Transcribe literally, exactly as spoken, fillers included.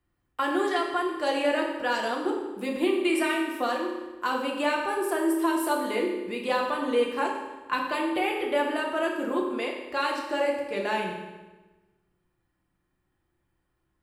अनुज अपन करियरक प्रारंभ विभिन्न डिजाइन फर्म आ विज्ञापन संस्था सभ लेल विज्ञापन लेखक आ कंटेंट डेवलपरक रूपमे काज करैत कयलनि।